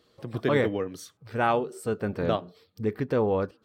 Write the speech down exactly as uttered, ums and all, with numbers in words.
The puterii okay. de Worms. Vreau să te întreb, da. de câte ori